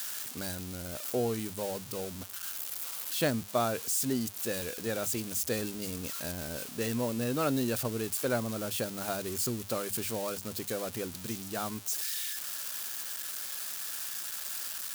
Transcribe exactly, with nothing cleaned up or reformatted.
Men eh, oj vad de kämpar, sliter, deras inställning. Eh, det, är må- det är några nya favoritspelare man har lärt känna här i Sotar i försvaret som jag tycker har varit helt briljant.